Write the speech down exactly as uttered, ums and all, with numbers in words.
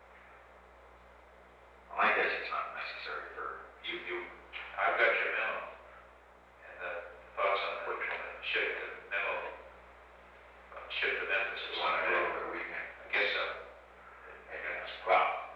I guess it's not necessary for you, you, I've got your memo, and the thoughts on which one to shift the memo, uh, shift the emphasis on it over the weekend. I guess so.